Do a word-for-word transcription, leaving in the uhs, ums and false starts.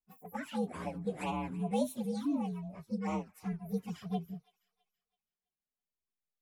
الصح يبقى يبقى مباشر يعني، ولا يبقى في بقى ترانزيت والحاجات دي؟